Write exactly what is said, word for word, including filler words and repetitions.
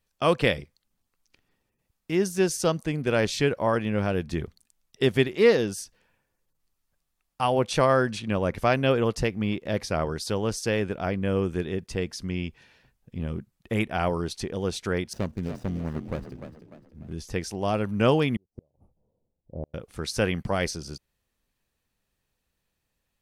Okay. Is this something that I should already know how to do? If it is, I will charge, you know, like if I know it'll take me X hours. So let's say that I know that it takes me, you know, eight hours to illustrate something that someone requested. This takes a lot of knowing uh, for setting prices.